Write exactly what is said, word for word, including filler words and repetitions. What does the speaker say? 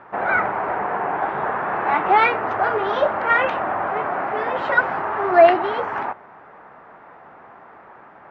Okay, Mommy, can you show the ladies?